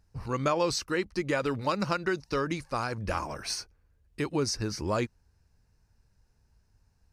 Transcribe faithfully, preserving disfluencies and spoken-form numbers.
Romello scraped together one hundred thirty-five dollars. It was his life.